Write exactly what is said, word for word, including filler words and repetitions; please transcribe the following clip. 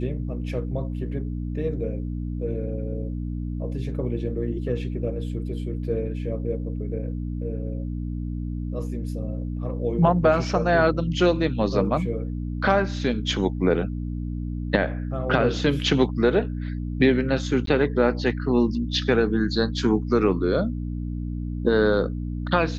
diyeyim. Hani çakmak kibrit değil de e, ateş yakabileceğim böyle iki yaş iki tane sürte sürte şey yapa yapa böyle e, nasıl diyeyim sana hani Tamam, oymak ben taşı sana şartı yardımcı olayım o tarzı bir zaman. şey var. Kalsiyum çubukları. Yani Ha kalsiyum olabilir. çubukları birbirine sürterek rahatça kıvılcım çıkarabileceğin çubuklar oluyor. Ee, kalsiyum